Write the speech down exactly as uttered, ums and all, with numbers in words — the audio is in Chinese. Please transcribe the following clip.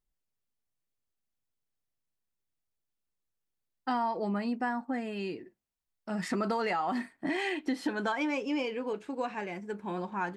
呃，我们一般会，呃，什么都聊，就什么都，因为因为如果出国还联系的朋友的话，